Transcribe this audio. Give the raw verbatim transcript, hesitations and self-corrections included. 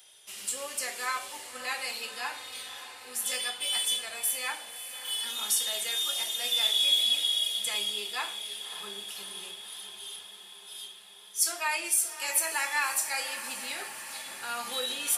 जो जगह आपको खुला रहेगा उस जगह पे अच्छी तरह से आप मॉइस्चराइज़र को अप्लाई करके फिर जाइएगा होली खेलने। सो गाइस, कैसा लगा आज का ये वीडियो? होली